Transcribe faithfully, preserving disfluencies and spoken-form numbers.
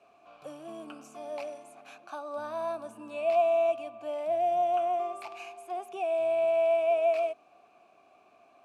Үнсіз қаламыз неге біз сізге